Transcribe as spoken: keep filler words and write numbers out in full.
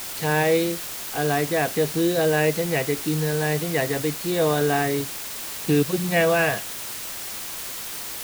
ใช้อะไรจะอยากจะซื้ออะไรฉันอยากจะกินอะไรฉันอยากจะไปเที่ยวอะไรคือพูดง่ายๆว่า